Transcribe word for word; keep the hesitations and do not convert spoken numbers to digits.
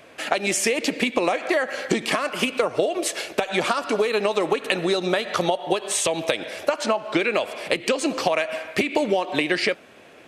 And you say to people out there who can't heat their homes that you have to wait another week and we'll might come up with something. That's not good enough. It doesn't cut it. People want leadership.